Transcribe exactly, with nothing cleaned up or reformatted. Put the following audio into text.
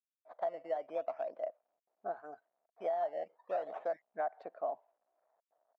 kind of the idea behind it. Uh-huh. Yeah, it's good. It's very practical.